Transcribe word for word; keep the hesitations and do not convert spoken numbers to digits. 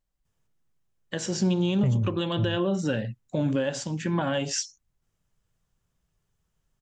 Essas meninas, o Sim, problema sim. delas é conversam demais.